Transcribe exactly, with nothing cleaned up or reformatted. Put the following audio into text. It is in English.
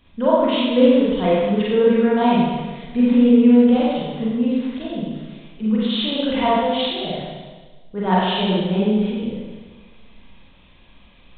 Nor could she leave the place in which Willoughby remained, busy in new engagements and new schemes, in which she could have her share, without shedding many tears.